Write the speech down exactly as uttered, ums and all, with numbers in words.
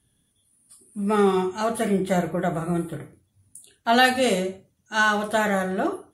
అవతరించారు కూడా భగవంతుడు. అలాగే ఆ అవతారాల్లో